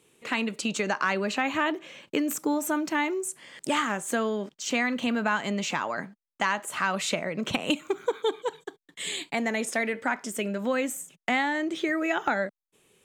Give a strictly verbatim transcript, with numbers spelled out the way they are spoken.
kind of teacher that I wish I had in school sometimes. Yeah, so Sharon came about in the shower. That's how Sharon came. And then I started practicing the voice, and here we are.